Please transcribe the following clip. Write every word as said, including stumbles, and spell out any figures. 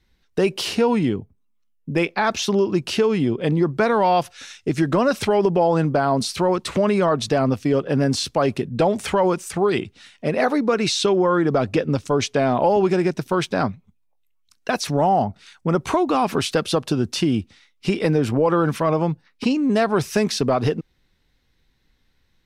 They kill you. They absolutely kill you. And you're better off, if you're going to throw the ball inbounds, throw it twenty yards down the field and then spike it. Don't throw it three. And everybody's so worried about getting the first down. Oh, we got to get the first down. That's wrong. When a pro golfer steps up to the tee, he and there's water in front of him, he never thinks about hitting